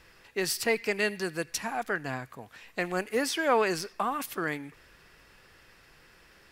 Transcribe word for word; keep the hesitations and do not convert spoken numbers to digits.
is taken into the tabernacle. And when Israel is offering